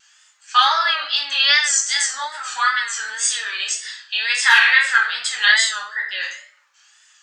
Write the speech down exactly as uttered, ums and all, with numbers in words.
Following India's dismal performance in the series, he retired from international cricket.